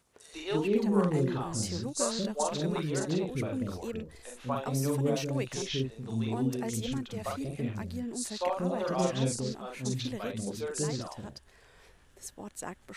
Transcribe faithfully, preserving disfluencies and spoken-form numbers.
Später war ein Theologe, dazu stimme ich theologisch eben aus von den Stoikern. Und als jemand, der viel im agilen Umfeld gearbeitet hat und auch schon viele Retros begleitet hat, das Wort sagt